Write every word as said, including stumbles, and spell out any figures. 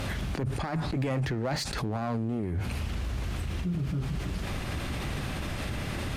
The pipe began to rust while new.